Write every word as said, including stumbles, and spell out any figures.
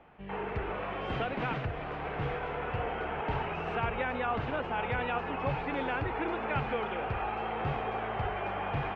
Sarı kart. Sergen Yalçın'a, Sergen Yalçın çok sinirlendi, kırmızı kart gördü.